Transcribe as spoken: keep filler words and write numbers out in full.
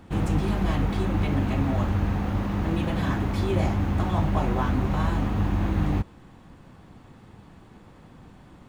จริงๆที่ทำงานทุกที่มันเป็นเหมือนกันหมดมันมีปัญหาทุกที่แหละต้องลองปล่อยวางดูบ้าง